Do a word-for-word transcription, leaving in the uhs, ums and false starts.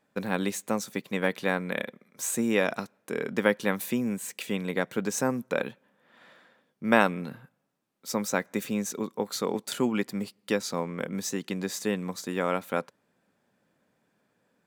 den här listan så fick ni verkligen se att det verkligen finns kvinnliga producenter. Men som sagt, det finns också otroligt mycket som musikindustrin måste göra för att